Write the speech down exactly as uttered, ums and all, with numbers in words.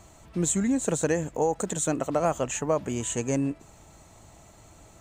مسؤولين سرسره oo ka tirsan dhaqdhaqaaqa al-shabaab ay sheegeen